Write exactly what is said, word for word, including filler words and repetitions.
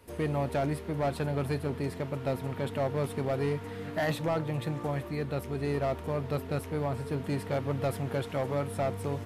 पे नौ चालीस पे बादशाह नगर से चलती है, इसके ऊपर दस मिनट का स्टॉप है। उसके बाद ये ऐशबाग जंक्शन पहुंचती है दस बजे रात को और दस दस पे वहाँ से चलती है, इसके ऊपर दस मिनट का स्टॉप है और सात सौ